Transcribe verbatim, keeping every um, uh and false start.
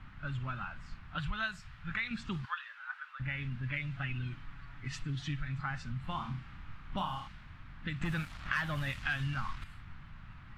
as well as. As well as, the game's still brilliant, and I think the game, the gameplay loop is still super enticing and fun, but they didn't add on it enough.